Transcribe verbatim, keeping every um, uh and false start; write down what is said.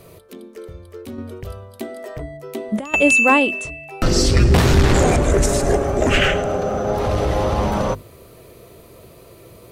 That is right.